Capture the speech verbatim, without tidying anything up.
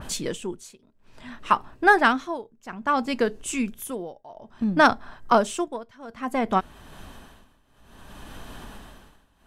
起的抒情。好，那然后讲到这个剧作哦，嗯、那呃舒伯特他在短